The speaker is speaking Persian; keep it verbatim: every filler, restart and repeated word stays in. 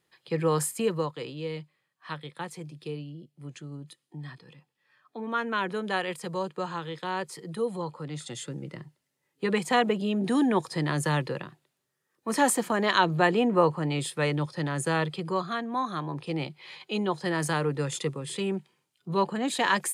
که راستی واقعی حقیقت دیگری وجود نداره. عموماً مردم در ارتباط با حقیقت دو واکنش نشون میدن. یا بهتر بگیم دو نقطه نظر دارن. متاسفانه اولین واکنش و نقطه نظر که گاهن ما هم ممکنه این نقطه نظر رو داشته باشیم، واکنش عکس